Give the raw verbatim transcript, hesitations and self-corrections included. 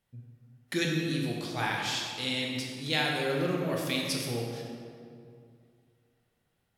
good and evil clash. And yeah, they're a little more fanciful